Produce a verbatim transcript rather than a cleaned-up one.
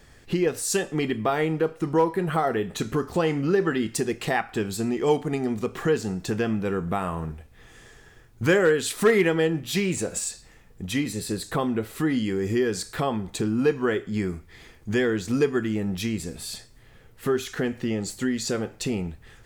He hath sent me to bind up the broken-hearted, to proclaim liberty to the captives, and the opening of the prison to them that are bound. There is freedom in Jesus. Jesus has come to free you. He has come to liberate you. There is liberty in Jesus. First Corinthians three seventeen.